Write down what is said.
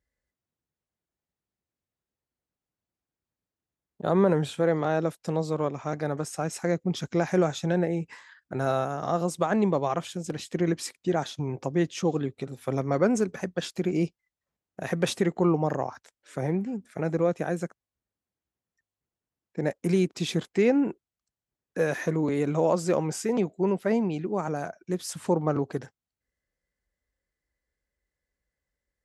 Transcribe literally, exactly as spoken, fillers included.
يا عم انا مش فارق معايا لفت نظر ولا حاجه، انا بس عايز حاجه يكون شكلها حلو عشان انا ايه. انا غصب عني ما بعرفش انزل اشتري لبس كتير عشان طبيعه شغلي وكده، فلما بنزل بحب اشتري ايه، احب اشتري كله مره واحده، فاهمني؟ فانا دلوقتي عايزك تنقي لي تيشرتين. آه، حلو ايه اللي هو قصدي قميصين يكونوا فاهم يليقوا على لبس فورمال وكده.